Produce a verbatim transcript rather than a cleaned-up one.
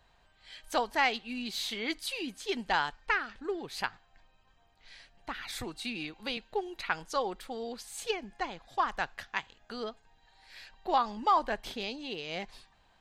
走在与时俱进的大路上。大数据为工厂奏出现代化的凯歌，广袤的田野